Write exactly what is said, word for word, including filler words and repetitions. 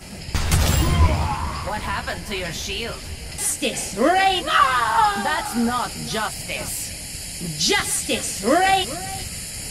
What happened to your shield? Justice, Raven! That's not justice. Justice, Raven!